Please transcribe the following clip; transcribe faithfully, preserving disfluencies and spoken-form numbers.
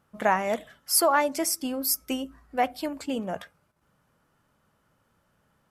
dryer, so I just use the vacuum cleaner.